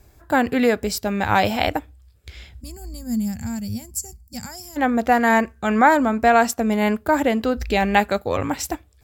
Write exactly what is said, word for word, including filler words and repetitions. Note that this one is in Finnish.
rakkaan yliopistomme aiheita. Minun nimeni on Aari Jentse ja aiheenamme tänään on maailman pelastaminen kahden tutkijan näkökulmasta.